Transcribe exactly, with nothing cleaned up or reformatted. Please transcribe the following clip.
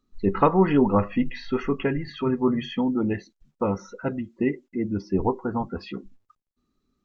Ses travaux géographiques se focalisent sur l'évolution de l'espace habité et de ses représentations.